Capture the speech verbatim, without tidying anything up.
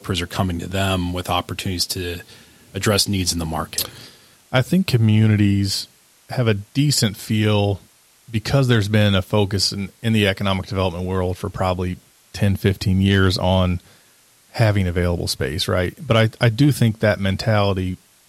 are coming to them with opportunities to address needs in the market? I think communities have a decent feel because there's been a focus in, in the economic development world for probably ten, fifteen years on having available space, right? But I, I do think that mentality